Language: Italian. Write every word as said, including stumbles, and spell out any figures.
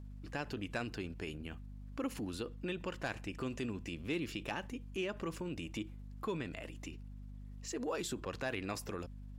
risultato di tanto impegno, profuso nel portarti contenuti verificati e approfonditi come meriti. Se vuoi supportare il nostro lavoro,